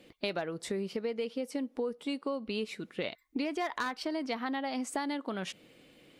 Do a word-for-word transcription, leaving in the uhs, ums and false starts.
এবার উৎস হিসেবে দেখিয়েছেন পৈতৃক ও বিয়ে সূত্রে। দুই হাজার আট সালে জাহানারা এহসানের কোনো